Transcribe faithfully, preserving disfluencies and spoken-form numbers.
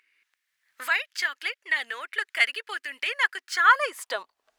White chocolate నా నోట్లో కరిగిపోతుంటే నాకు చాలా ఇష్టం.